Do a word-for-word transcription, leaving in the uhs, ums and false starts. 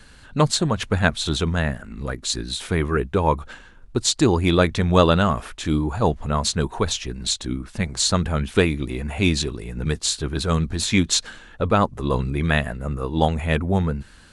Not so much perhaps as a man likes his favourite dog, but still he liked him well enough to help and ask no questions, to think sometimes vaguely and hazily in the midst of his own pursuits about the lonely man and the long-haired woman.